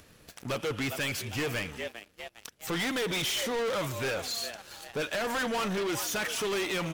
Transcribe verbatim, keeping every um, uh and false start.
let there be thanksgiving. For you may be sure of this, that everyone who is sexually immoral